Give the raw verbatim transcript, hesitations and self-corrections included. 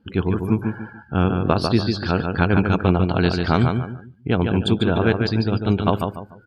geholfen, äh, was dieses Kaliumcarbonat alles kann. Ja, und im Zuge der Arbeiten sind wir dann drauf